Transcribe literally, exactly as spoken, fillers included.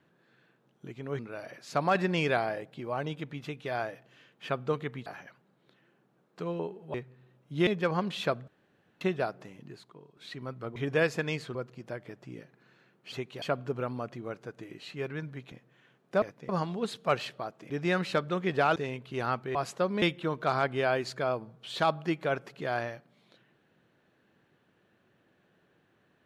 लेकिन वो सुन रहा है, समझ नहीं रहा है कि वाणी के पीछे क्या है, शब्दों के पीछे है। तो ये जब हम शब्द पीछे जाते हैं, जिसको श्रीमद् भगवत हृदय से नहीं सुरवत गीता कहती है, क्या शब्द ब्रह्म अति वर्तते, श्री अरविंद भी कहें, तब कहते हैं हम वो स्पर्श पाते हैं। यदि हम शब्दों के जाल हैं कि यहाँ पे वास्तव में क्यों कहा गया, इसका शाब्दिक अर्थ क्या है,